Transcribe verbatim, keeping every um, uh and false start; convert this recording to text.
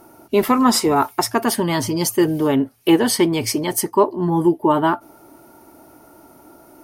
Informazioa askatasunean sinesten duen edozeinek sinatzeko modukoa da.